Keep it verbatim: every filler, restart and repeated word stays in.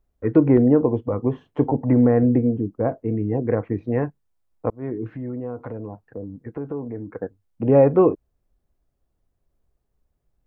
Itu gamenya bagus-bagus, cukup demanding juga ininya grafisnya, tapi view-nya keren lah keren. Itu itu game keren. Dia itu